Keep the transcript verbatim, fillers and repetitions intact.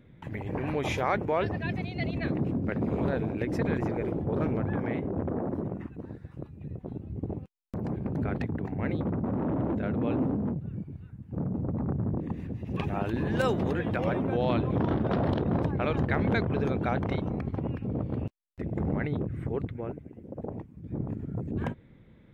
இன்னும் short ball but leg side அடிச்சிருக்காரு போதான் மட்டுமே. கார்த்திக் டு மணி, தேர்ட் பால் நல்ல ஒரு டாட் பால், நல்ல ஒரு கம்பேக் கொடுத்துருக்கான் கார்த்திக். மணி ஃபோர்த் பால்